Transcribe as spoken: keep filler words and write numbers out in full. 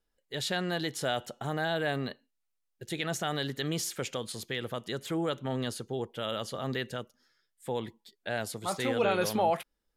jag känner lite så att han är en, jag tycker nästan han är lite missförstådd som spelare, för att jag tror att många supportrar, alltså anledningen till att folk är så frustrerade. Man tror han är smart.